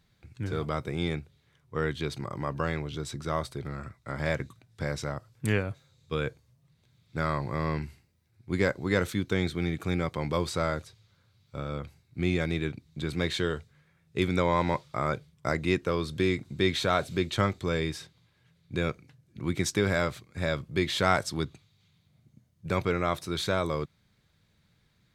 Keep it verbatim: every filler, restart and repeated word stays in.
yeah. till about the end, where it just my, my brain was just exhausted and I, I had to pass out. Yeah. But no, um, we got we got a few things we need to clean up on both sides. Uh, me, I need to just make sure, even though I'm uh, I get those big big shots, big chunk plays, then we can still have have big shots with dumping it off to the shallow.